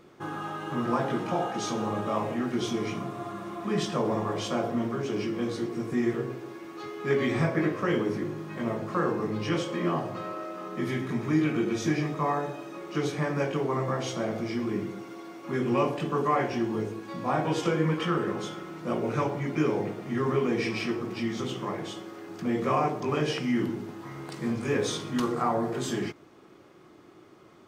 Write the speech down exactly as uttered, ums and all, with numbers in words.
I would like to talk to someone about your decision. Please tell one of our staff members as you exit the theater. They'd be happy to pray with you in our prayer room just beyond. If you've completed a decision card, just hand that to one of our staff as you leave. We would love to provide you with Bible study materials that will help you build your relationship with Jesus Christ. May God bless you in this, your hour of decision.